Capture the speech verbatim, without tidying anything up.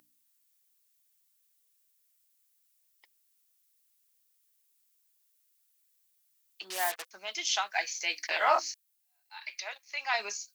Yeah, the fermented shark I stayed clear of. I don't think I was